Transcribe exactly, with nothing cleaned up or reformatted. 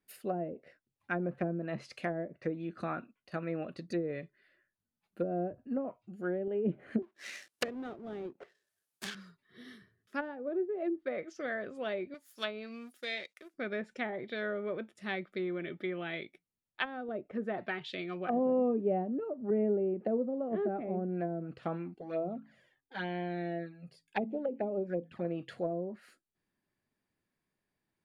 like, I'm a feminist character, you can't tell me what to do. But not really. But not like... What is it in fics where it's like flame fic for this character, or what would the tag be when it'd be like, ah, uh, like Cosette bashing or whatever? Oh yeah, not really. There was a lot of okay. that on um, Tumblr, and I feel like that was a twenty twelve